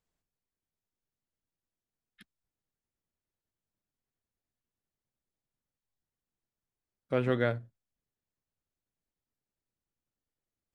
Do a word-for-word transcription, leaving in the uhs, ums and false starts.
Pra jogar.